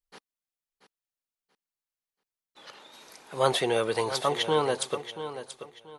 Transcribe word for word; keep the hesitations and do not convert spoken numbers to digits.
Once we know everything is functional, let's put functional, let's functional.